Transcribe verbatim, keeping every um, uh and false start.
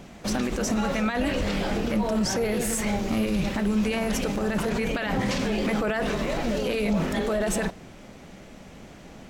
Los ámbitos en Guatemala, entonces eh, algún día esto podrá servir para mejorar eh, y poder hacer